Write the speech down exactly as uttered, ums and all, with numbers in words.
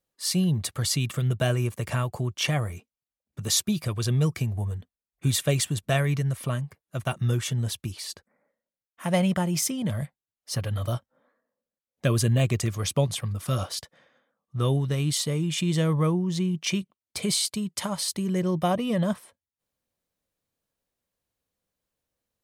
seemed to proceed from the belly of the cow called Cherry, but the speaker was a milking woman, whose face was buried in the flank of that motionless beast. "Have anybody seen her?" said another. There was a negative response from the first. "Though they say she's a rosy-cheeked, tisty-tusty little body enough."